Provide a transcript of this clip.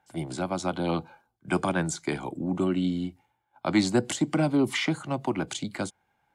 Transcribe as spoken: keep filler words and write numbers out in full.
tvým zavazadel do Panenského údolí, aby zde připravil všechno podle příkazu